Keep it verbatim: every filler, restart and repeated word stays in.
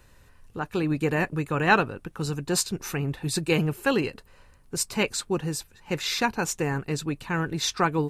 Luckily we, get out, we got out of it because of a distant friend who's a gang affiliate. This tax would has, have shut us down as we currently struggle